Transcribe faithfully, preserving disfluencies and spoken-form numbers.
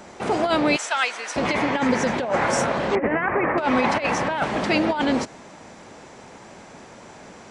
Different wormery sizes for different numbers of dogs. An average wormery takes about between one and two